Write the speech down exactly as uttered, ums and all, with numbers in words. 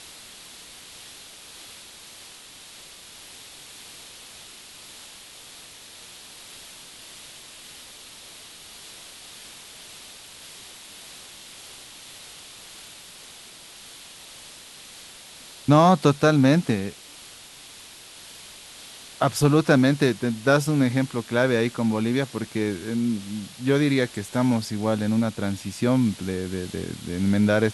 No, totalmente, absolutamente. Te das un ejemplo clave ahí con Bolivia porque em, yo diría que estamos igual en una transición de, de, de- de enmendar